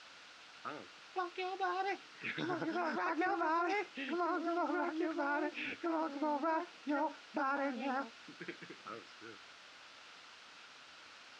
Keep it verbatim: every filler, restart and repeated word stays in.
Oh. Rock your body. Come on, come on, rock your body. Come on, come on, rock your body. Come on, come on, rock your body now. That was good.